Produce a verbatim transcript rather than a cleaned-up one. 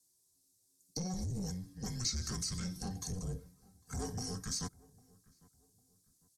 ต้อนหวนมันไม่ใช่การแสดงความเคารพพระมหากษัตริย์